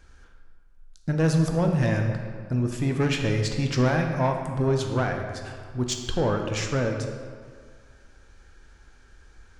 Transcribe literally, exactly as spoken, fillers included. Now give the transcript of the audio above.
And as with one hand, and with feverish haste, he dragged off the boy's rags, which tore to shreds.